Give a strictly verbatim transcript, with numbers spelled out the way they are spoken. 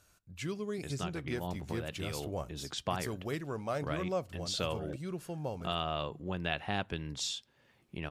Jewelry it's isn't a gift you give just once. Is expired, it's a way to remind right? your loved one so, of a beautiful moment. Uh, when that happens, you know,